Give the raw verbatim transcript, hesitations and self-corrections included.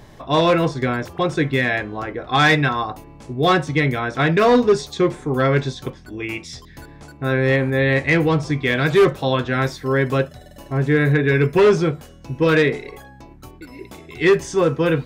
Oh, and also, guys, once again, like, I know, once again, guys, I know this took forever to complete. I mean, and once again, I do apologize for it, but I do, but, but it, it's, uh, but,